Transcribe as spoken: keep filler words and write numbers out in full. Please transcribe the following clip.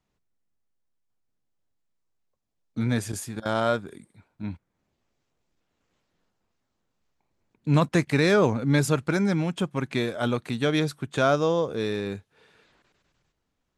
Necesidad. mm, No te creo, me sorprende mucho porque a lo que yo había escuchado, eh,